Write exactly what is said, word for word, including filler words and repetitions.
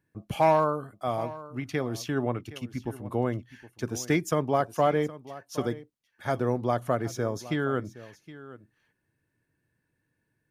Par uh, retailers here wanted to keep people from going to the States on Black Friday, so they had their own Black Friday sales here. And